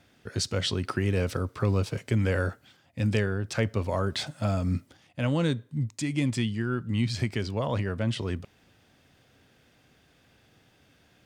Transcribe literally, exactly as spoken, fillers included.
especially creative or prolific in their in their type of art. Um, and I want to dig into your music as well here eventually.